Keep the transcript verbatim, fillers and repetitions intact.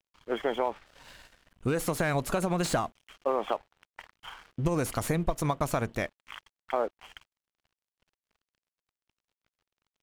ろしくお願いします。ウエスト戦お疲れ様でした。ありがとうございました。どうですか、先発任されて。はい。